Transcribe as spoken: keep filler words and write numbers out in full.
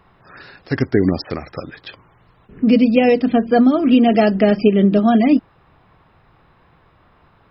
ተከታዩን አሰናድታለች። ግድያው የተፈጸመው ሊነጋጋ ሲል እንደሆነ